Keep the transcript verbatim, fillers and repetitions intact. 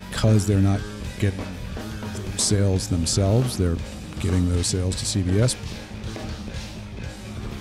because they're not getting sales themselves, they're getting those sales to C B S.